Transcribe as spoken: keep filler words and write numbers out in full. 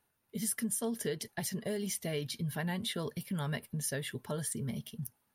It is consulted at an early stage in financial, economic and social policy making.